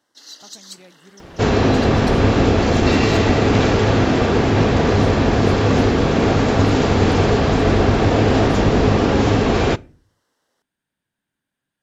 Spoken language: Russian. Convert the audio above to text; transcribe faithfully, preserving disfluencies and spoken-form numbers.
Как они реагировали?